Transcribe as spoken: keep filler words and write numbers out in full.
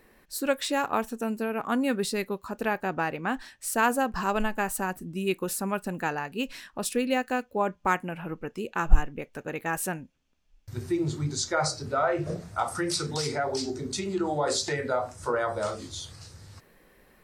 सुरक्षा, अर्थतन्त्र र अन्य विषयको खतराका बारेमा साझा भावनाका साथ दिएको समर्थनका लागि अस्ट्रेलियाका क्वाड पार्टनरहरूप्रति आभार व्यक्त गरेका छन्। The things we discussed today are principally how we will continue to always stand up for our values.